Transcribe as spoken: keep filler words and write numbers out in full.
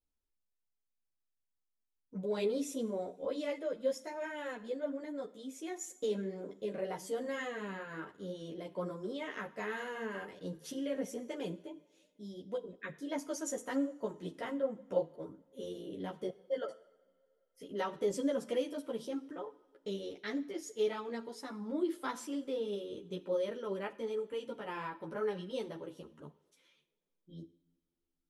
Buenísimo. Oye, Aldo, yo estaba viendo algunas noticias en, en relación a eh, la economía acá en Chile recientemente. Y bueno, aquí las cosas se están complicando un poco. Eh, la obtención de los, sí, la obtención de los créditos, por ejemplo, eh, antes era una cosa muy fácil de, de poder lograr tener un crédito para comprar una vivienda, por ejemplo.